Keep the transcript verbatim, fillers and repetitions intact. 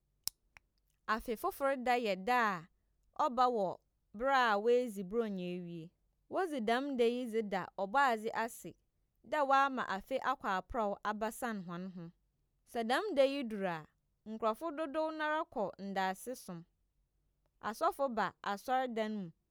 Afe Foforo da yɛ da a ɔba wɔ bere a wɔadzi borɔnya awie. Wodzi dɛm da yi dze da Ɔbɔadze ase dɛ ɔama afe akɔ aba San Juan ho. Sɛ dɛm da yi dur a, nkorɔfo dodow nara kɔ ndaase som. Asɔfo ba asɔredan mu